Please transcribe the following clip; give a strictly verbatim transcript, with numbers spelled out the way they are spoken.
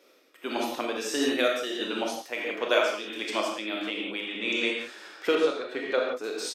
du måste ta medicin hela tiden, du måste tänka på det så det är inte liksom att springa omkring willy-nilly. Plus att jag tyckte att